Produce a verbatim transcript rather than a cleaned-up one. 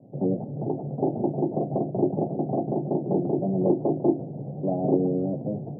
Fly right there.